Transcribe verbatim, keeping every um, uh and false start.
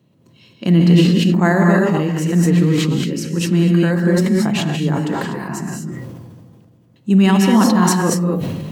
In addition, inquire about headaches and visual changes, which may occur first impression of the object you're asking. You may also want to ask about